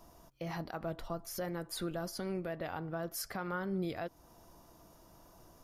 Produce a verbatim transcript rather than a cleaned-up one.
Er hat aber trotz seiner Zulassung bei der Anwaltskammer nie als